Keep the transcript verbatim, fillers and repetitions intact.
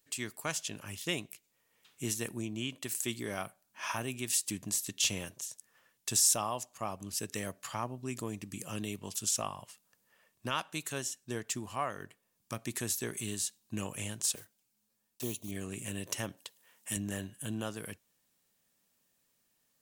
to your question, I think, is that we need to figure out how to give students the chance to solve problems that they are probably going to be unable to solve. Not because they're too hard, but because there is no answer. There's merely an attempt, and then another attempt.